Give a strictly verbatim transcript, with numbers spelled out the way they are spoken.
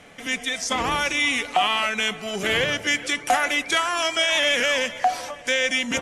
ਵਿੱਚ ਸਾਰੀ ਆਣ ਬੂਹੇ ਵਿੱਚ ਖੜ ਜਾਵੇਂ ਤੇਰੀ